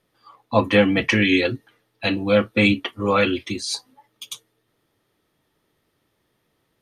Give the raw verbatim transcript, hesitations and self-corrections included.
of their material and were paid royalties.